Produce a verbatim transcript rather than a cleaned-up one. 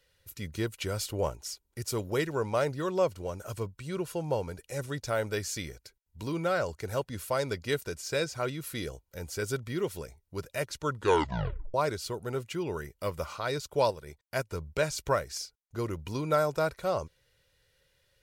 If you give just once, it's a way to remind your loved one of a beautiful moment every time they see it. Blue Nile can help you find the gift that says how you feel and says it beautifully with expert guidance. Wide assortment of jewelry of the highest quality at the best price. Go to Blue Nile dot com.